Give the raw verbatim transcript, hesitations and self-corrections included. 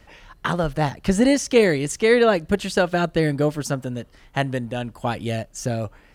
I love that because it is scary. It's scary to like put yourself out there and go for something that hadn't been done quite yet. So